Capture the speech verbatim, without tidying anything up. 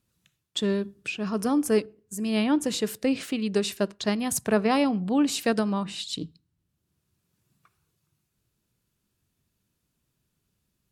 Czy przechodzące, zmieniające się w tej chwili doświadczenia sprawiają ból świadomości?